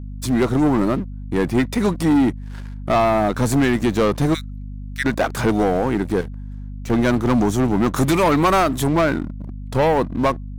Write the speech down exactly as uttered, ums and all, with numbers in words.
있습니까? 그런 거 보면은 예, 태극기 아, 가슴에 이렇게 저 태극기를 딱 달고 이렇게 경기하는 그런 모습을 보면 그들은 얼마나 정말 더 막